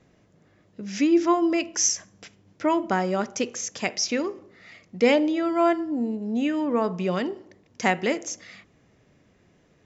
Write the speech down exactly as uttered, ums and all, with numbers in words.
Vivomixx Probiotics Capsule Daneuron Neurobion Tablets